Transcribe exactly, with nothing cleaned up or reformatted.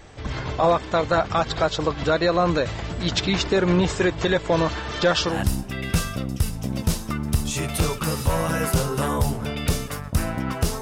Алактарда ачкачылык жарыяланды. Ички иштер министри телефону жашыруу. She took her boys along.